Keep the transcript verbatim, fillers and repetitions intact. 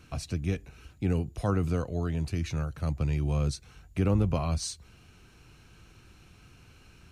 us to get, you know, part of their orientation in our company was get on the bus,